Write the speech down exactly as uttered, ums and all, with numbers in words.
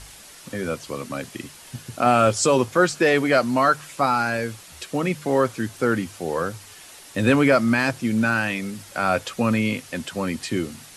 Maybe that's what it might be. Uh, so the first day we got Mark five, twenty-four through thirty-four. And then we got Matthew nine, uh, twenty and twenty-two.